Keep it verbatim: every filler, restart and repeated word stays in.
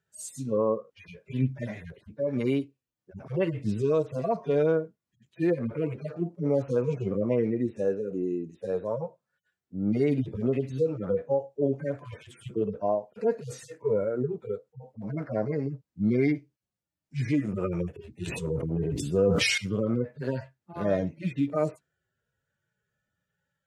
Si là, je prépare, je prépare, mais le premier épisode, ça va que, tu sais, maintenant, les quatre autres premières saisons, j'ai vraiment aimé les saisons, les, les saisons, mais les premiers épisodes n'avaient pas aucun processus au départ. Peut-être que c'est quoi, l'autre, vraiment quand même, mais j'ai vraiment trippé sur le premier épisode, je suis vraiment très, très, puis j'y pense.